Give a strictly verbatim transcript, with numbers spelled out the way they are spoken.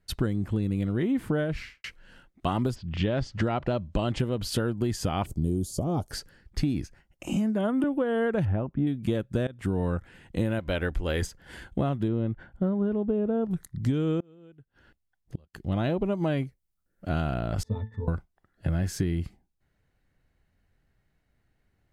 Spring cleaning and refresh. Bombas just dropped a bunch of absurdly soft new socks, tees, and underwear to help you get that drawer in a better place while doing a little bit of good. Look, when I open up my uh, sock drawer and I see